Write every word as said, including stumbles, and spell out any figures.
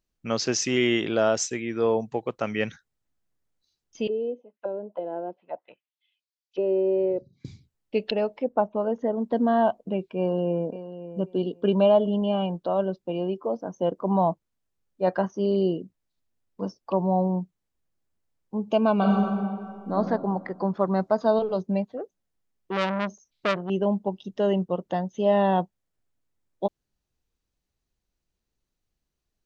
No sé si la has seguido un poco también. Sí, sí he estado enterada, fíjate, que, que creo que pasó de ser un tema de que de pri- primera línea en todos los periódicos a ser como ya casi, pues como un, un tema más, ¿no? O sea, como que conforme han pasado los meses, le hemos perdido un poquito de importancia.